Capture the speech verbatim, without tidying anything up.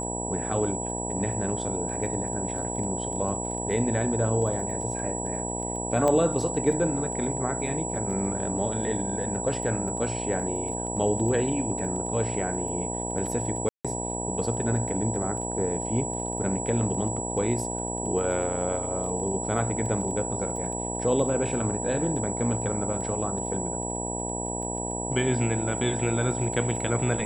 ونحاول ان احنا نوصل للحاجات اللي احنا مش عارفين نوصل لها، لان العلم ده هو يعني اساس حياتنا يعني. فانا والله اتبسطت جدا ان انا اتكلمت معاك يعني، كان مو... النقاش كان نقاش يعني موضوعي، وكان نقاش يعني فلسفي كويس، واتبسطت ان انا اتكلمت معاك فيه، كنا بنتكلم بمنطق كويس و... واقتنعت جدا بوجهات نظرك يعني. ان شاء الله بقى يا باشا لما نتقابل نبقى نكمل كلامنا بقى ان شاء الله عن الفيلم ده باذن الله. باذن الله لازم نكمل كلامنا.